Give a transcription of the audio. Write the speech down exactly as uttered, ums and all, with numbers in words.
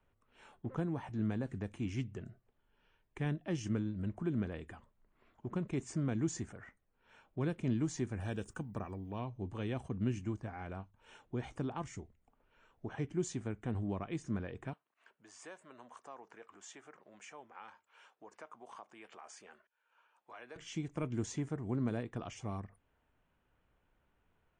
وكان واحد الملاك ذكي جدا، كان أجمل من كل الملائكة، وكان كيتسمى لوسيفر. ولكن لوسيفر هذا تكبر على الله وبغى ياخذ مجده تعالى ويحتل عرشه. وحيث لوسيفر كان هو رئيس الملائكة، بزاف منهم اختاروا طريق لوسيفر ومشاو معاه وارتكبوا خطية العصيان. وعلى ذلك الشيء طرد لوسيفر والملائكة الأشرار